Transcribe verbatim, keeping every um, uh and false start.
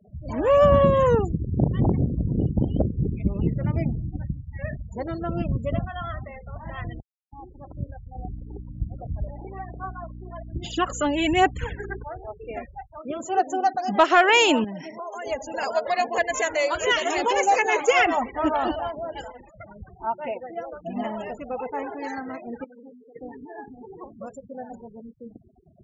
Woo! Ito na, Wing. Ganun lang, Wing. Ganun ka lang ate. Shucks, ang init. Yung sulat-sulat ang Bahrain. Oo, yan. Sulat. Huwag mo lang buhan na siya. Umalis ka na dyan. Okay. Kasi babasahin ko yan naman. Bakit sila nagbaganito?